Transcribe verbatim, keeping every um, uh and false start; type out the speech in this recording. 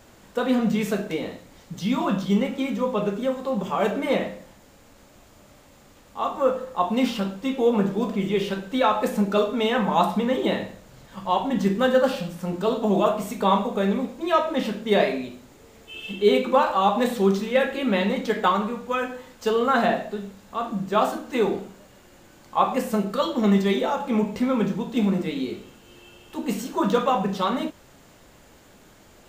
तभी हम जी सकते हैं। जियो जीने की जो पद्धति है वो तो भारत में है। आप अपनी शक्ति को मजबूत कीजिए। शक्ति आपके संकल्प में है, मास में नहीं है। आप में जितना ज्यादा संकल्प होगा किसी काम को करने में, उतनी आप में शक्ति आएगी। एक बार आपने सोच लिया कि मैंने चट्टान के ऊपर चलना है तो आप जा सकते हो। आपके संकल्प होने चाहिए, आपकी मुट्ठी में मजबूती होनी चाहिए। तो किसी को जब आप बचाने